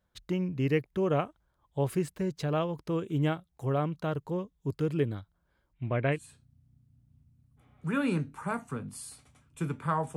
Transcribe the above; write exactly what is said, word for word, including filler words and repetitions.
ᱢᱮᱱᱮᱡᱤᱝ ᱰᱤᱨᱮᱠᱴᱚᱨᱟᱜ ᱚᱯᱷᱤᱥᱛᱮ ᱪᱟᱞᱟᱣ ᱚᱠᱛᱚ ᱤᱧᱟᱹᱜ ᱠᱚᱲᱟᱢ ᱛᱟᱨᱠᱳ ᱩᱛᱟᱹᱨ ᱞᱮᱱᱟ ᱾ ᱵᱟᱰᱟᱭ